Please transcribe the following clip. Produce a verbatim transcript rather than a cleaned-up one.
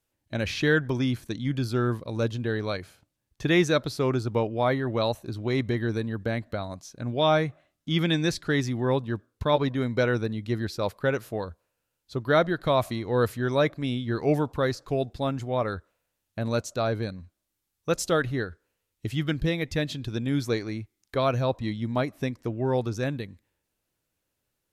and a shared belief that you deserve a legendary life. Today's episode is about why your wealth is way bigger than your bank balance, and why, even in this crazy world, you're probably doing better than you give yourself credit for. So grab your coffee, or if you're like me, your overpriced cold plunge water, and let's dive in. Let's start here. If you've been paying attention to the news lately, God help you, you might think the world is ending.